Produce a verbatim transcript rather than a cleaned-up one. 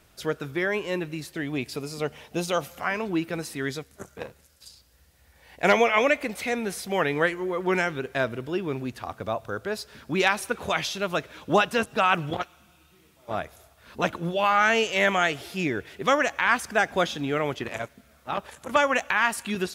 So we're at the very end of these three weeks. So this is our this is our final week on the series of purpose. And I want I want to contend this morning, right? When inevitably, when we talk about purpose, we ask the question of like, what does God want in my life? Like, why am I here? If I were to ask that question, you, I don't want you to answer it out, but if I were to ask you this